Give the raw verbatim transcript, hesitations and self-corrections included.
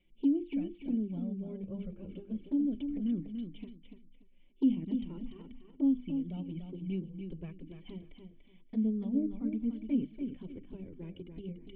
He was dressed in a well-worn overcoat of a somewhat pronounced chest. He had a top hat, glossy and obviously new, at the back of his head, and the lower part of his face was covered by a ragged beard.